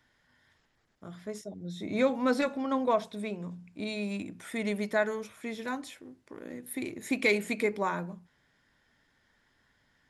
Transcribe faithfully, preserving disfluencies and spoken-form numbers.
à refeição. Mas eu, mas eu, como não gosto de vinho e prefiro evitar os refrigerantes, fi- fiquei, fiquei pela água.